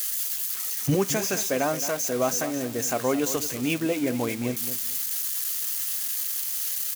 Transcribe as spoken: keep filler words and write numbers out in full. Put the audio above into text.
Muchas esperanzas se basan en el desarrollo sostenible y el movimiento